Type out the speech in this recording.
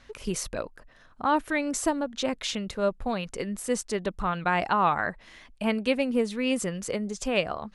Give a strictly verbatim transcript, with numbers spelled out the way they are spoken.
he spoke, offering some objection to a point insisted upon by R, and giving his reasons in detail.